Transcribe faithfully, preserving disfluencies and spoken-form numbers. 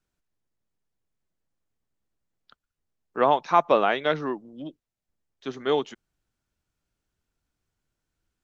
然后他本来应该是无，就是没有决